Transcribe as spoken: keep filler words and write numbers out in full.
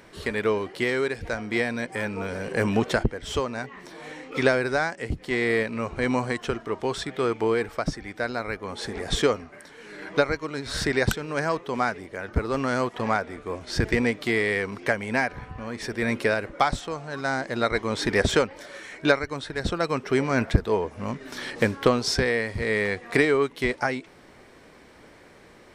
generó quiebres también en, en muchas personas. Y la verdad es que nos hemos hecho el propósito de poder facilitar la reconciliación. La reconciliación no es automática, el perdón no es automático, se tiene que caminar, ¿no? Y se tienen que dar pasos en la, en la reconciliación. Y la reconciliación la construimos entre todos, ¿no? Entonces, eh, creo que hay